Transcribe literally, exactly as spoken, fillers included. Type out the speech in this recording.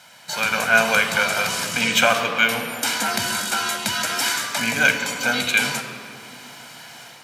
So I don't have like a maybe chocolate boo. Maybe that could them too.